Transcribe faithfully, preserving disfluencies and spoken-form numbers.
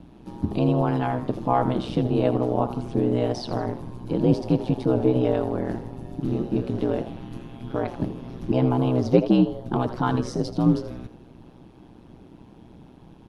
Anyone in our department should be able to walk you through this, or at least get you to a video where you, you can do it correctly. Again, my name is Vicki. I'm with Conde Systems.